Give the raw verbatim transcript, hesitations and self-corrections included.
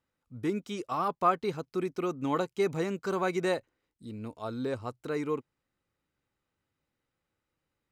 ಬೆಂಕಿ ಆ ಪಾಟಿ ಹತ್ತುರಿತಿರೋದ್ ನೋಡಕ್ಕೇ ಭಯಂಕರವಾಗಿದೆ, ಇನ್ನು ಅಲ್ಲೇ ಹತ್ರ ಇರೋರ್